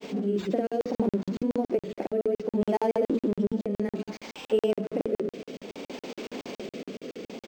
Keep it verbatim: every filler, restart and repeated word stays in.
visitado como muchísimos pescadores, comunidades indígenas, eh,